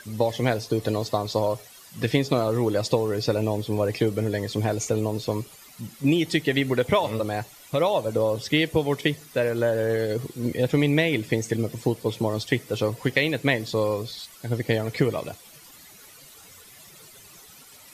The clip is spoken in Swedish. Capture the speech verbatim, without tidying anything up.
var som helst ute någonstans och har, det finns några roliga stories eller någon som var i klubben hur länge som helst eller någon som ni tycker vi borde prata mm. med, hör av er då. Skriv på vår Twitter eller jag tror min mail finns till och med på Fotbollsmorgons Twitter, så skicka in ett mail så kanske vi kan göra något kul av det.